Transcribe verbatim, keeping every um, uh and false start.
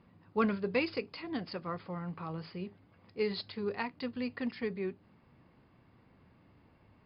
One of the basic tenets of our foreign policy is to actively contribute